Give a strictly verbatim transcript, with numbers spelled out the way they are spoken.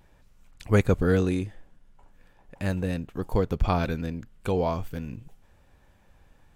wake up early and then record the pod and then go off and